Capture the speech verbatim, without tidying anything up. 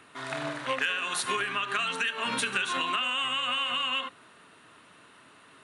Ideał swój ma każdy on czy też ona.